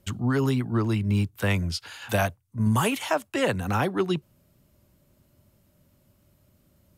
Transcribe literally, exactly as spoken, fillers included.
really, really neat things that might have been, and I really